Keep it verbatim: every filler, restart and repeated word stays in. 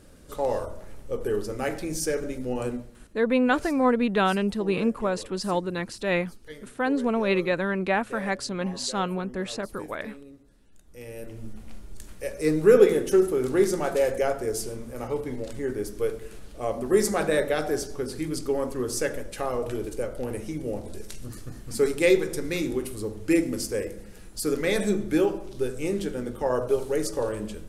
Car up there was a nineteen seventy-one. There being nothing more to be done until the inquest was held the next day. Friends went away together, and Gaffer Hexum and his son went their separate way. And, and really and truthfully, the reason my dad got this, and, and I hope he won't hear this, but um, the reason my dad got this because he was going through a second childhood at that point, and he wanted it. So he gave it to me, which was a big mistake. So the man who built the engine in the car built race car engines.